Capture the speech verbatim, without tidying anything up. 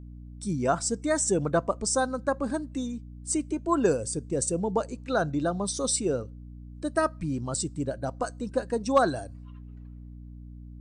Kiah sentiasa mendapat pesanan tanpa henti. Siti pula sentiasa membuat iklan di laman sosial, tetapi masih tidak dapat tingkatkan jualan.